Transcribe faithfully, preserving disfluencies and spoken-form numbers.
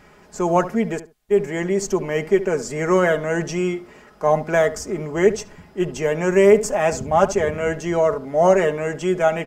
So what we decided really is to make it a zero energy complex in which it generates as much energy or more energy than it